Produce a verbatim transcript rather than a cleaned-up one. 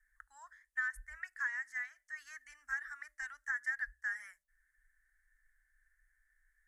को नाश्ते में खाया जाए तो ये दिन भर हमें तरोताज़ा रखता है।